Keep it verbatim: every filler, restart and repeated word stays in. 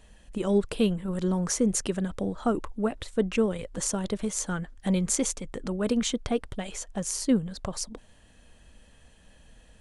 The old king, who had long since given up all hope, wept for joy at the sight of his son, and insisted that the wedding should take place as soon as possible.